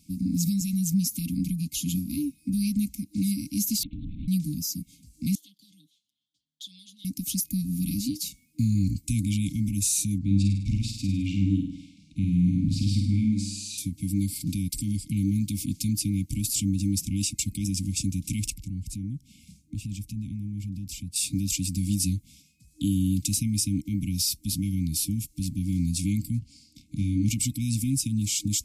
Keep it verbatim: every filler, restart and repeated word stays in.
związane z misterium Drogi Krzyżowej? Bo jednak no, jesteście nie głosu. Jest tylko ruch. Czy można to wszystko wyrazić? Mm, tak, jeżeli obraz będzie prosty, jeżeli zrezygnujemy z pewnych dodatkowych elementów i tym, co najprostsze, będziemy starali się przekazać właśnie tę treść, którą chcemy, myślę, że wtedy ona może dotrzeć, dotrzeć do widza. I czasami sam obraz pozbawiony słów, pozbawiony dźwięku, yy, może przekazać więcej niż, niż